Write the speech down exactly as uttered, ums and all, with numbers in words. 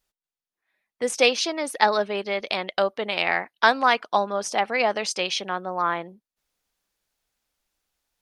The station is elevated and open-air, unlike almost every other station on the line.